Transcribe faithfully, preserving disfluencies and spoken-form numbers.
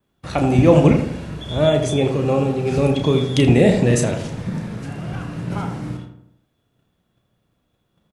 xam ni yombul ah gis ngeen ko noonu ñu ngi noonu di ko génnee ndeysaan